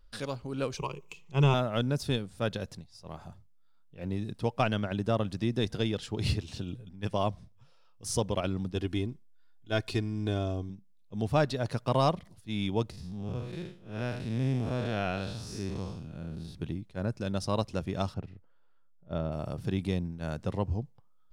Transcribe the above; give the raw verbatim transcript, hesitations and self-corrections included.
خيره ولا وش رايك؟ انا عن نفسي فاجأتني صراحه، يعني توقعنا مع الاداره الجديده يتغير شوي النظام، الصبر على المدربين، لكن مفاجأة كقرار في وقت كانت لأنها صارت له في آخر فريقين دربهم